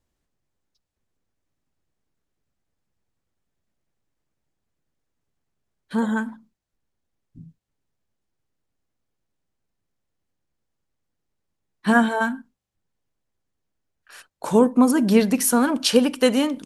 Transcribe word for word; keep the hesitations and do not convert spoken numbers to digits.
Hı hı. Hı hı. Korkmaz'a girdik sanırım. Çelik dediğin